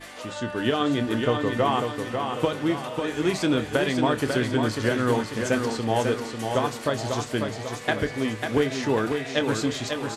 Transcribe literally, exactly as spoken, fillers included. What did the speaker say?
She's super young in, in Coco Gauff, but we've, but at least in the betting markets, there's been this general consensus among all that Gauff's price has just been epically way short ever since she's